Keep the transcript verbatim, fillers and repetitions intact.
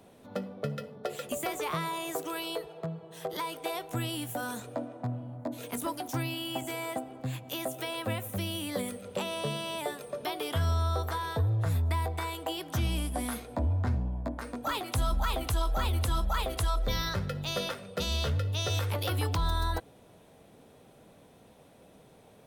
He says your eyes green like they're prefer, and smoking trees is his favorite feeling. Yeah, bend it over, that thing keep jiggling. Wind it up, wind it up, wind it up, wind it up now. Eh, eh, eh. And if you want